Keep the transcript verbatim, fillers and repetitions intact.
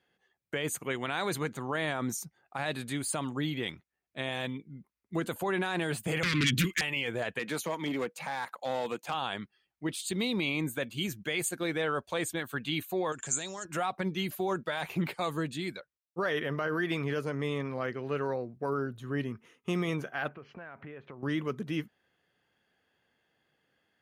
basically, when I was with the Rams, I had to do some reading. And with the 49ers, they don't want me to do any of that. They just want me to attack all the time, which to me means that he's basically their replacement for Dee Ford because they weren't dropping Dee Ford back in coverage either. Right, and by reading, he doesn't mean like literal words reading. He means at the snap, he has to read what the defense